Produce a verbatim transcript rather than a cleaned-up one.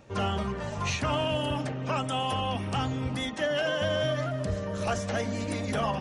شاه پناهم دیده خسته ای را